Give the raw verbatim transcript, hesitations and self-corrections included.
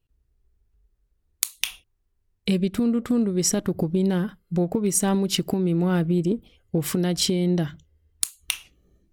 Ebitundutundu bisatu ku bina bw'okubisaamu kikumi mu abiri ofuna kyenda.